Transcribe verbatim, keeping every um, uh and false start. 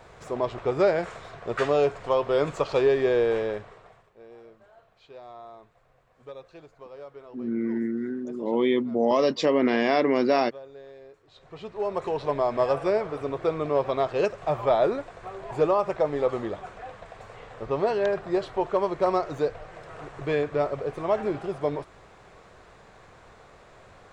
או משהו כזה, זאת אומרת כבר באמצע חיי שהבלטחילס כבר היה בין ארבעים פלוס. או ये बहुत अच्छा बनाया यार मजा. פשוט הוא המקור של המאמר הזה, וזה נותן לנו הבנה אחרת, אבל זה לא העתקה מילה במילה. זאת אומרת, יש פה כמה וכמה, זה, אצל המגניב יתריס,